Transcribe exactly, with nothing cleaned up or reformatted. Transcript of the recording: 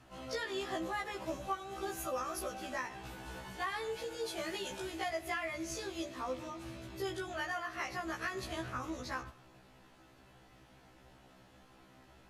这里很快被恐慌和死亡所替代。莱恩拼尽全力，终于带着家人幸运逃脱，最终来到了海上的安全航母上。